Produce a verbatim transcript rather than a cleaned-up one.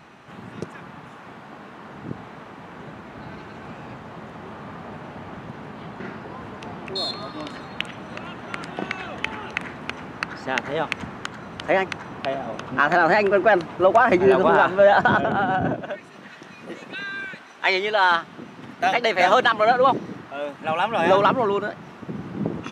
Xa thấy không? Thấy anh? Thấy nào? À thế nào thấy anh quen quen, lâu quá hình như không gặp rồi ạ. Anh hình như là cách đây phải hơn năm rồi đó đúng không? Ừ, lâu lắm rồi. Lâu lắm rồi luôn đấy.